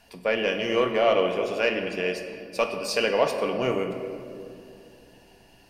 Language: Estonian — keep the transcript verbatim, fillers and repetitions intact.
toob välja New Yorgi ajaloolise osa säilimise eest, sattudes sellega vastuolu mõjuvõimu